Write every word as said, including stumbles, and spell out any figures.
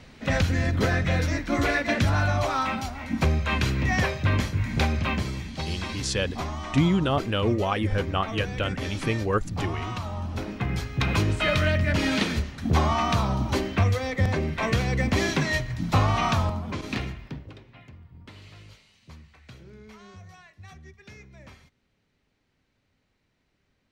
King, he said, "Do you not know why you have not yet done anything worth doing?"